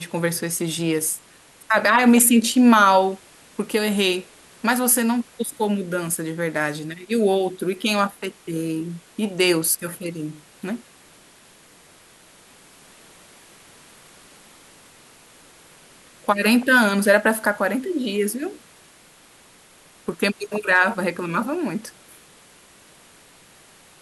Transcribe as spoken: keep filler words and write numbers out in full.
conversou esses dias. Sabe? Ah, eu me senti mal porque eu errei. Mas você não buscou mudança de verdade, né? E o outro, e quem eu afetei, e Deus que eu feri, né? Quarenta anos, era para ficar quarenta dias, viu? Porque murmurava, reclamava muito.